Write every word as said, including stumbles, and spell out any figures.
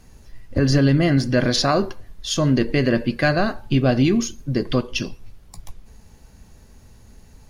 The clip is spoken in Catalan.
Els elements de ressalt són de pedra picada i badius de totxo.